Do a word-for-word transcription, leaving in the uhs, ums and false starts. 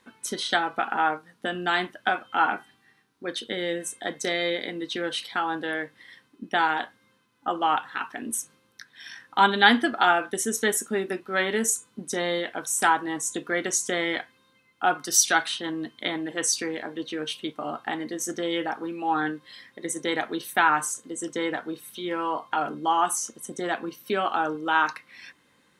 Tisha B'Av, the ninth of Av, which is a day in the Jewish calendar that a lot happens. On the ninth of Av, this is basically the greatest day of sadness, the greatest day of destruction in the history of the Jewish people. And it is a day that we mourn. It is a day that we fast. It is a day that we feel our loss. It's a day that we feel our lack.